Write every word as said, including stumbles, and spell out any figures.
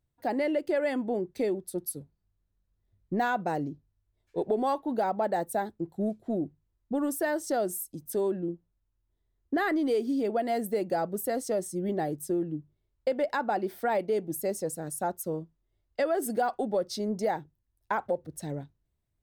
ka n'elekere mbụ nke ụtụtụ. N'abalị, okpomọkụ ga-agbadata nke ukwuu bụrụ Celsius itoolu. Naanị n'ehihie Wednesday ga-abụ Celsius iri na itoolu, ebe abalị Friday bụ Celsius asatọ, ewezụga ụbọchị ndị a akpọpụtara.